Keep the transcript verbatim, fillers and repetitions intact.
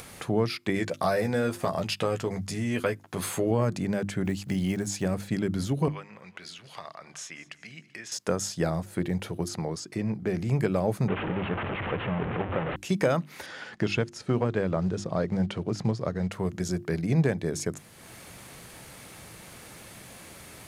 Tor steht eine Veranstaltung direkt bevor, die natürlich wie jedes Jahr viele Besucherinnen und Besucher anzieht. Wie ist das Jahr für den Tourismus in Berlin gelaufen? Das will ich jetzt besprechen mit Burkhard Kicker, Geschäftsführer der landeseigenen Tourismusagentur Visit Berlin, denn der ist jetzt